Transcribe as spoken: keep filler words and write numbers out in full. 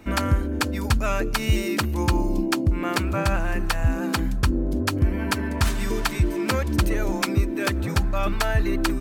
You are evil, Mambala. Mm, you did not tell me that you are married to